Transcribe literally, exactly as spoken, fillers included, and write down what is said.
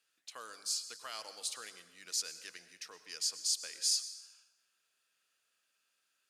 turns, the crowd almost turning in unison, giving Eutropia some space.